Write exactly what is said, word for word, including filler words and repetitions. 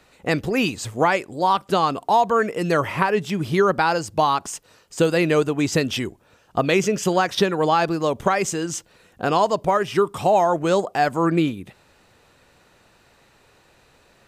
And please write Locked On Auburn in their How Did You Hear About Us box so they know that we sent you. Amazing selection, reliably low prices, and all the parts your car will ever need.